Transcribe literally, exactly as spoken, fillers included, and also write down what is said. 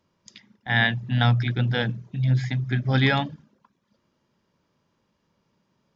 And now click on the new simple volume.